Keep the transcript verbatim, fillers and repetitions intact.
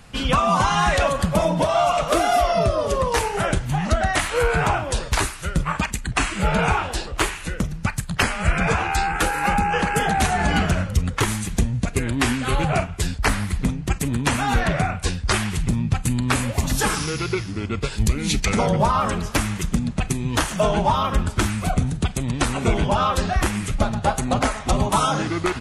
Oh, Warren. Oh, Warren.